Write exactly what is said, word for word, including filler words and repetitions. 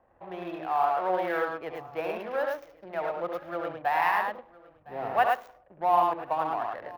me uh, earlier, it's dangerous. You know, it looks really bad. Yeah. What's wrong with the bond market?